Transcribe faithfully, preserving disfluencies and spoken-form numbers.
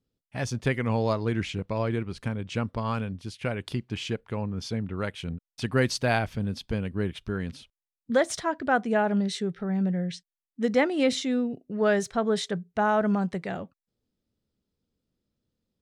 Hasn't taken a whole lot of leadership. All he did was kind of jump on and just try to keep the ship going in the same direction. It's a great staff, and it's been a great experience. Let's talk about the autumn issue of Parameters. The Demi issue was published about a month ago.